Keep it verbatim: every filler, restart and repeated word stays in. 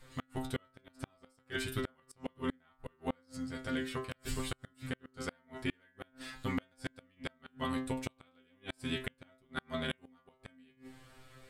meg fog történni, aztán az lesz a kérdés, hogy tud-e majd szabadulni Nápolyból. Ez azért elég sok játékosnak nem sikerült az elmúlt években. No, benne szerintem minden megvan, hogy top csatár legyen. Ugye ezt egyébként el tudnám mondani, Rómából Temi